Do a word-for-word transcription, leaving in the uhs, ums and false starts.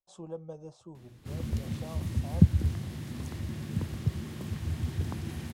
ulamma d asugen kan, maca tesɛam-t.